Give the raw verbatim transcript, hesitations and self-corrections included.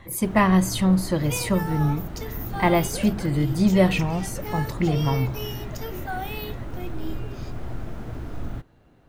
Cette séparation serait survenue à la suite de divergences entre les membres.